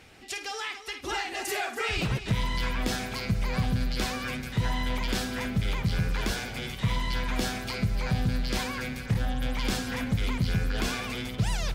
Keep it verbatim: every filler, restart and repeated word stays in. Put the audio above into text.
Intergalactic planetary.